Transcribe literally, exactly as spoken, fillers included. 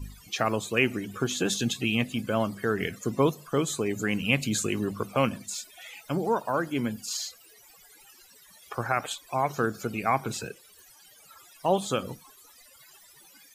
Chattel slavery persists into the antebellum period for both pro-slavery and anti-slavery proponents. And what were arguments perhaps offered for the opposite? Also,